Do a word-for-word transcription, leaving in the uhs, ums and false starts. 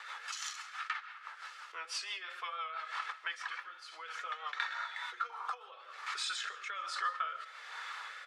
Let's see if uh, it makes a difference with um, the Coca-Cola. Let's just try the scrub pad.